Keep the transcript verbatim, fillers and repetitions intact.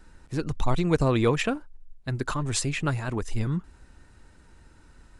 Is it the parting with Alyosha? And the conversation I had with him?